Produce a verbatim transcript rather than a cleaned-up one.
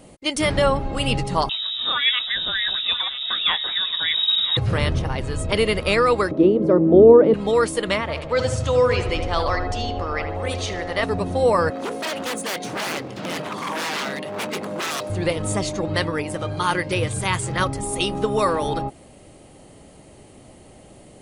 Nintendo, we need to talk. Franchises, and in an era where games are more and more cinematic, where the stories they tell are deeper and richer than ever before, you fight against that trend and hard. Pick Rob through the ancestral memories of a modern-day assassin out to save the world.